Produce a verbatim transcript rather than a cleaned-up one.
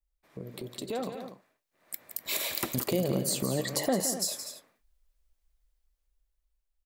We're good to go. Okay, let's write a test.